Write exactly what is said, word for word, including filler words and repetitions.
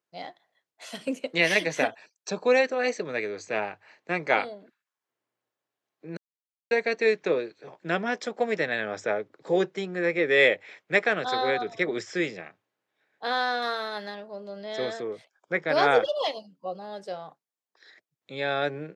ね。いや、なんかさ、チョコレートアイスもだけどさ、なんかうん。ん、ちらかというと、生チョコみたいなのはさ、コーティングだけで、中のチョコレートって結構ああ。薄いじゃん。ああ、なるほどね。そうそう。だか食わずら嫌いなのかな、じゃあ。いや、ん